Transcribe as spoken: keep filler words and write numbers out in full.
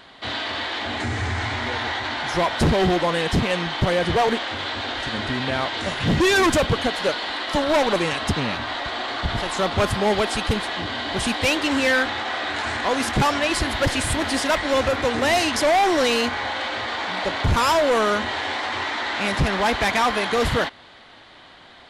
Dropped hold on Antan by Adjeweldi. What's he going to do now? A huge uppercut to the throat of Antan. Sets her up once more. What she can, what's she thinking here? All these combinations, but she switches it up a little bit. The legs only. The power. Antan right back out of it. Goes for